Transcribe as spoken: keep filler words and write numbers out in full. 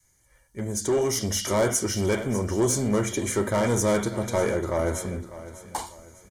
Im historischen Streit zwischen Letten und Russen möchte ich für keine Seite Partei ergreifen.